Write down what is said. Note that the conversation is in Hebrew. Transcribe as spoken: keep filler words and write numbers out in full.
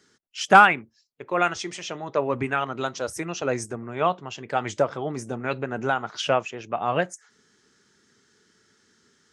שתיים, לכל האנשים ששמעו את הוובינר נדל"ן שעשינו, של ההזדמנויות, מה שנקרא משדר חירום, הזדמנויות בנדל"ן עכשיו שיש בארץ,